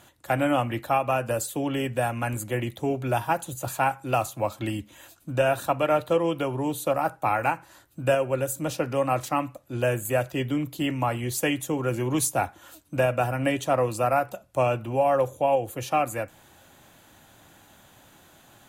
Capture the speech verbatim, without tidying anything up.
کننو امریکا به د سولې د منځګړیتوب له هڅو څخه لاس واخلي. د خبرو اترو د ورو سرعت په اړه د ولسمشر ډونالد ټرمپ له زیاتېدونکي مایوسۍ څو ورځې وروسته د بهرنی چارو وزارت په دواړو خواو فشار زیات